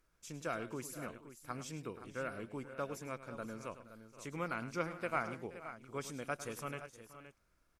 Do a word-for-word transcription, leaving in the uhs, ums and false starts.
진짜 알고 있으며 당신도 이를 알고 있다고 생각한다면서 지금은 안주할 때가 아니고 그것이 내가 재선에